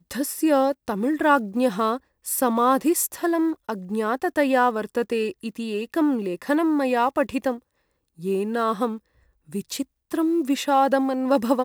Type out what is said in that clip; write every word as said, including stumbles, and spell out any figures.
बुद्धस्य तमिळ्राज्ञः समाधिस्थलम् अज्ञाततया वर्तते इति एकं लेखनं मया पठितं, येनाहं विचित्रं विषादम् अन्वभवम्।